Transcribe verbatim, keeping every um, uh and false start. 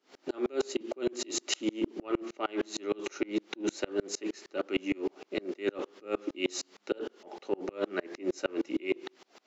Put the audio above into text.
Number sequence is T one five zero three two seven six W and date of birth is third October nineteen seventy-eight.